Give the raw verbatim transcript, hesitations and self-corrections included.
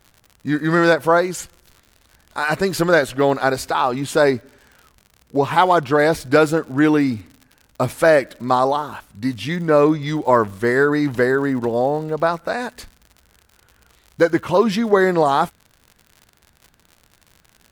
You, you remember that phrase? I think some of that's going out of style. You say, well, how I dress doesn't really affect my life. Did you know you are very, very wrong about that? That the clothes you wear in life